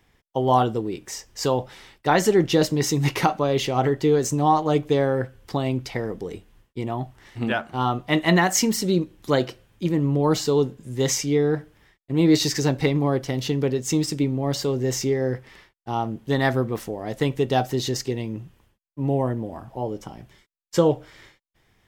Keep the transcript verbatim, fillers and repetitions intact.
a lot of the weeks. So guys that are just missing the cut by a shot or two, it's not like they're playing terribly, you know? Yeah. Um, and, and that seems to be like even more so this year. And maybe it's just because I'm paying more attention, but it seems to be more so this year um, than ever before. I think the depth is just getting more and more all the time. So